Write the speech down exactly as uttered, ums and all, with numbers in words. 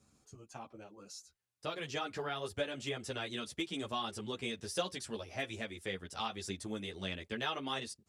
to the top of that list. Talking to John Corrales, BetMGM tonight. You know, speaking of odds, I'm looking at the Celtics were like heavy, heavy favorites, obviously, to win the Atlantic. They're now to minus